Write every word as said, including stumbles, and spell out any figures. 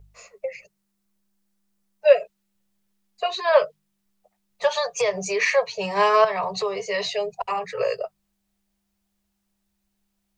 对，就是就是剪辑视频啊，然后做一些宣发之类的。